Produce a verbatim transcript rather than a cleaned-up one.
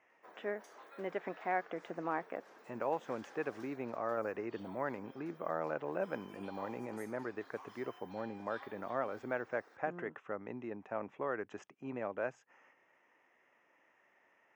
Sure, and a different character to the market. And also, instead of leaving Arles at eight in the morning, leave Arles at eleven in the morning, and remember they've got the beautiful morning market in Arles. As a matter of fact, Patrick mm. from Indiantown, Florida just emailed us.